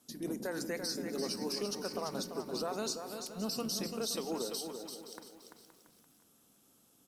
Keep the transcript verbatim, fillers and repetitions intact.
Les possibilitats d'èxit de les solucions catalanes proposades no són sempre segures.